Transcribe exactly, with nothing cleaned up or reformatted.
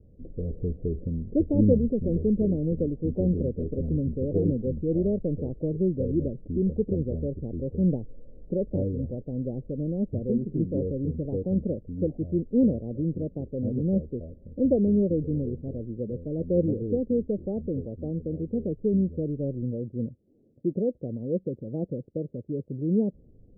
Questa autorità incontra modalità concrete, precumânțarea negocierilor pentru acordul de liber schimb cuprinzător și aprofundat. Cred că este important de asemenea să reușim să oferim ceva concret, cel puțin unora dintre partenerii noștri, în domeniul regimului fără vize de călătorie, ceea ce este foarte important pentru cetățenii țărilor din regiune. Și cred că mai este ceva ce sper să fie subliniat.